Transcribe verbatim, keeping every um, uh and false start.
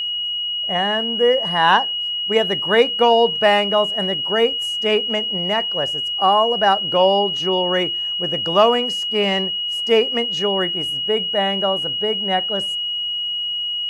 and the hat. We have the great gold bangles and the great statement necklace. It's all about gold jewelry with the glowing skin, statement jewelry pieces, big bangles, a big necklace.